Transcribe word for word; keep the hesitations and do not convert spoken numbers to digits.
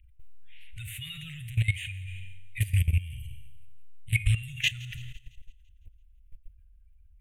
The father of the nation is no more. ये भावुक शब्द